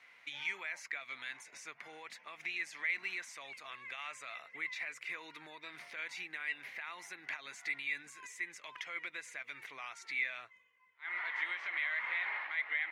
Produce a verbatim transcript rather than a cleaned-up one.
The U S government's support of the Israeli assault on Gaza, which has killed more than thirty-nine thousand Palestinians since October the seventh last year. I'm a Jewish American. My grandfather